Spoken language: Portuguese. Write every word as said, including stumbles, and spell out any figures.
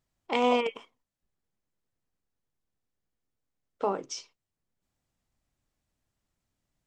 É, pode.